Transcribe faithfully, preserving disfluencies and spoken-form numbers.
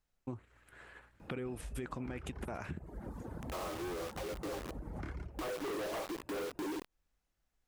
pra eu ver como é que tá.